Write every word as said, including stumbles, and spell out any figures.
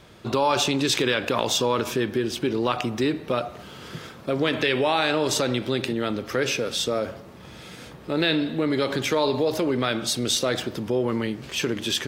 Dicing, just get our goal side a fair bit. It's a bit of lucky dip, but they went their way, and all of a sudden you blink and you're under pressure. So, and then when we got control of the ball, I thought we made some mistakes with the ball when we should have just